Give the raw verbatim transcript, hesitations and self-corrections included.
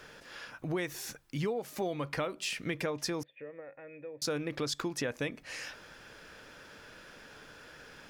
with your former coach, Mikael Tillström, and also Nicholas Kulti, I think.